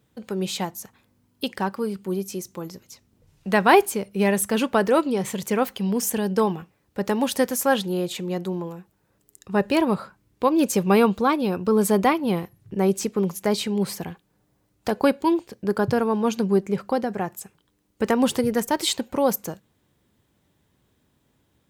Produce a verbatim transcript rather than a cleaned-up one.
помещаться и как вы их будете использовать. Давайте я расскажу подробнее о сортировке мусора дома, потому что это сложнее, чем я думала. Во-первых, помните, в моем плане было задание найти пункт сдачи мусора. Такой пункт, до которого можно будет легко добраться. Потому что недостаточно просто